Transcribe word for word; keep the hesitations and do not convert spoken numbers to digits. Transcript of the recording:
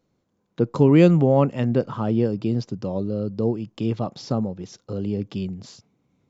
The Korean won ended higher against the dollar though it gave up some of its earlier gains